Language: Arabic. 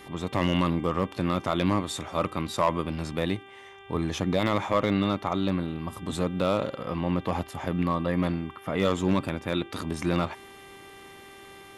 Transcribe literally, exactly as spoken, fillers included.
الخبزات عموما جربت ان انا اتعلمها، بس الحوار كان صعب بالنسبه لي. واللي شجعني على حوار ان انا اتعلم المخبوزات ده مامة واحد صاحبنا، دايما في اي عزومه كانت هي اللي بتخبز لنا.